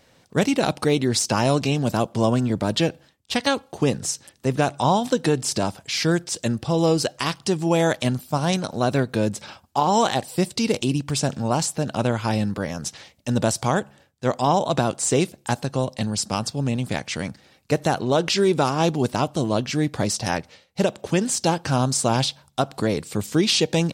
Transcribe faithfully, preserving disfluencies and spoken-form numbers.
Ready to upgrade your style game without blowing your budget? Check out Quince. They've got all the good stuff, shirts and polos, activewear, and fine leather goods, all at fifty to eighty percent less than other high-end brands. And the best part? They're all about safe, ethical, and responsible manufacturing. Get that luxury vibe without the luxury price tag. Hit up quince.com slash upgrade for free shipping